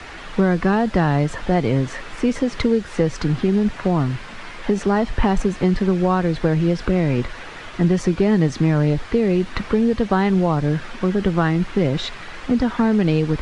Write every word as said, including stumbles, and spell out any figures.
Where a god dies, that is, ceases to exist in human form, his life passes into the waters where he is buried, and this again is merely a theory to bring the divine water, or the divine fish, into harmony with